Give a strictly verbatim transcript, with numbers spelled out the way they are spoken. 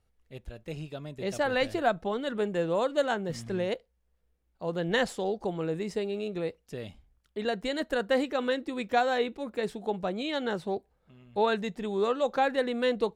Estratégicamente. Esa leche ahí la pone el vendedor de la Nestlé, uh-huh, o de Nestle, como le dicen en inglés. Sí. Y la tiene estratégicamente ubicada ahí porque su compañía Nestle, uh-huh, o el distribuidor local de alimentos